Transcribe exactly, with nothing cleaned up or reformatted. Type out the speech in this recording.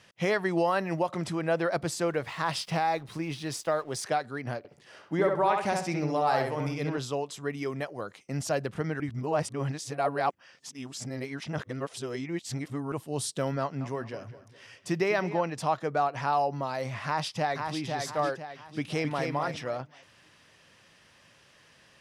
Hey everyone, and welcome to another episode of Hashtag Please Just Start with Scott Greenhut. We, we are, are broadcasting, broadcasting live on the In Results Radio Network inside the perimeter of Stone Mountain, Georgia. Today I'm going to talk about how my hashtag, hashtag Please Just Start became my mantra.